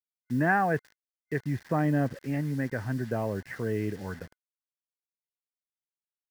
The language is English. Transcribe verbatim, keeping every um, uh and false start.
Now it's if you sign up and you make a one hundred dollar trade or